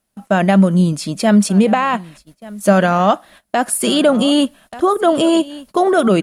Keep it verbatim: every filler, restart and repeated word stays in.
vào năm một nghìn chín trăm chín mươi ba. Do đó, bác sĩ đông y, thuốc đông y cũng được đổi